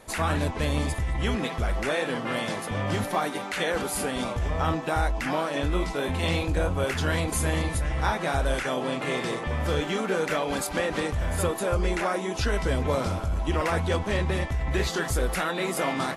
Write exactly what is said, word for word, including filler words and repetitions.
Finer things, unique like wedding rings. You fire kerosene. I'm Doc Martin Luther King of a dream sings. I gotta go and get it for you to go and spend it. So tell me why you tripping? What? You don't like your pendant? District's attorneys on my